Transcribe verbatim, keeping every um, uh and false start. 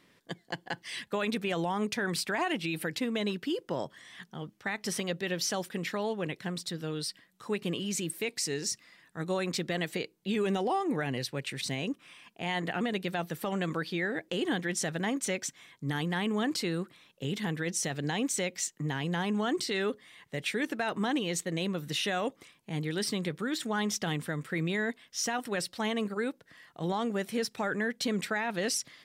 going to be a long-term strategy for too many people. Uh, practicing a bit of self-control when it comes to those quick and easy fixes are going to benefit you in the long run, is what you're saying. And I'm going to give out the phone number here, eight hundred, seven nine six, nine nine one two, eight hundred, seven nine six, nine nine one two. The Truth About Money is the name of the show, and you're listening to Bruce Weinstein from Premier Southwest Planning Group, along with his partner, Tim Travis.